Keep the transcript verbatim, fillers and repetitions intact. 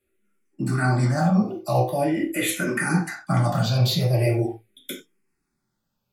Durant l'hivern, el coll és tancat per la presència de neu.